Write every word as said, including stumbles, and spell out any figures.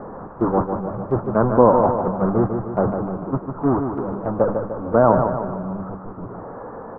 He was a chief member of the Malay Society, which schools he attended well.